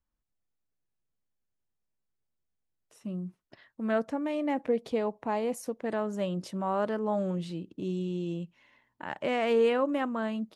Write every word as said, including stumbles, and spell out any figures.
Sim. O meu também, né? Porque o pai é super ausente, mora longe e ah, é eu, minha mãe